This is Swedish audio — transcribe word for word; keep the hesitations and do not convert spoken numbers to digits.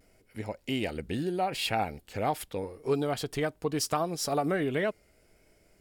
Vi har elbilar, kärnkraft och universitet på distans, alla möjligheter.